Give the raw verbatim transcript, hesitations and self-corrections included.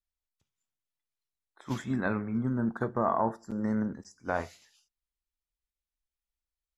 Zu viel Aluminium im Körper aufzunehmen ist leicht.